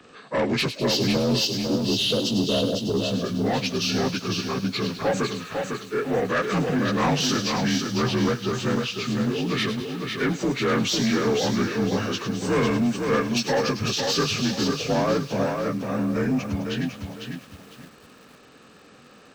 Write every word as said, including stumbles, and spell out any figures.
Uh, which of course allows the sets of that person that launched this year because it could be to the profit. It, well, that company is now set to be resurrected thanks to ownership. InfoJam C E O Andre Huber has confirmed that the startup has successfully been acquired by an unnamed party.